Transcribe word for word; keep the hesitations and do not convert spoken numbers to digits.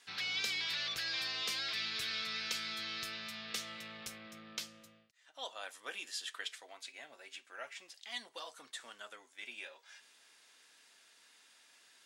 Hello everybody, this is Christopher once again with A G Productions, and welcome to another video.